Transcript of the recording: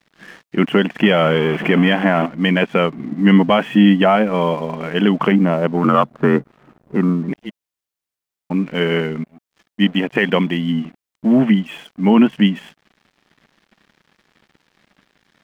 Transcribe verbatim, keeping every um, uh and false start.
eventuelt sker, øh, sker mere her. Men altså, vi må bare sige, at jeg og, og alle ukrainere er vågnet op til en helt øh, vi, vi har talt om det i ugevis, månedsvis.